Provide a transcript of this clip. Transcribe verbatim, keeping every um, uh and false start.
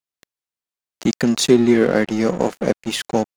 The conciliar idea of episcopacy